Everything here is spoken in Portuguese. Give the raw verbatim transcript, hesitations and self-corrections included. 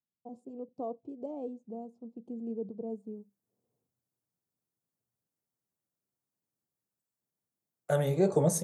Assim, no top dez das fanfics lidas do Brasil. Amiga, como assim?